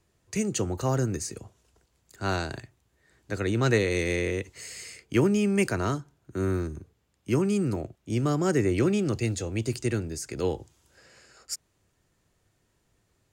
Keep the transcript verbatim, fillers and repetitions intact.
店長も変わるんですよ。はい。だから今でよにんめかな？うん。よにんの、今まででよにんの店長を見てきてるんですけど、